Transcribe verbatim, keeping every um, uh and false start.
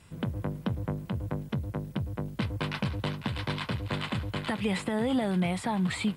Der bliver stadig lavet masser af musik,